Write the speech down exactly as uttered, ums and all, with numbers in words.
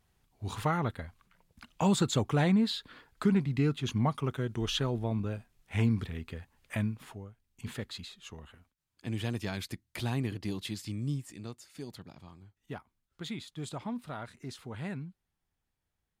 Hoe gevaarlijker? Als het zo klein is, kunnen die deeltjes makkelijker door celwanden heen breken en voor infecties zorgen. En nu zijn het juist de kleinere deeltjes die niet in dat filter blijven hangen. Ja, precies. Dus de hamvraag is voor hen